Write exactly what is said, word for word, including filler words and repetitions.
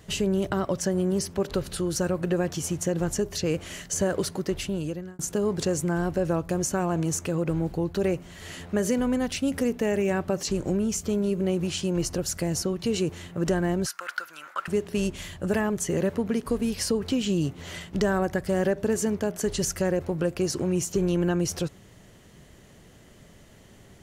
A ocenění sportovců za rok dva tisíce dvacet tři se uskuteční jedenáctého března ve Velkém sále Městského domu kultury. Mezi nominační kritéria patří umístění v nejvyšší mistrovské soutěži v daném sportovním odvětví v rámci republikových soutěží. Dále také reprezentace České republiky s umístěním na mistrovství